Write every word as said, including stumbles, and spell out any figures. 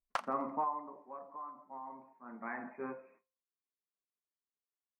Some found work on farms and ranches.